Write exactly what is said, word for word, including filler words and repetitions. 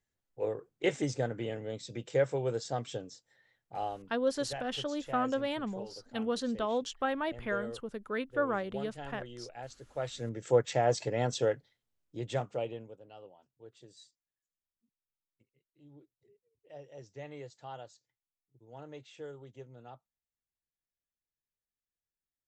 or if he's going to be interviewing. So be careful with assumptions. Um, I was especially fond of animals and was indulged by my parents with a great variety of pets. Where you asked a question and before Chaz could answer it, you jumped right in with another one, which is, as Denny has taught us, we want to make sure we give them an up